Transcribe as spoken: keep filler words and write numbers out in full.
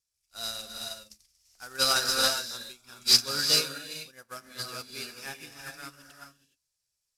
Um, I realize that I'm being kind of slow today whenever I'm usually upbeat and happy whenever I'm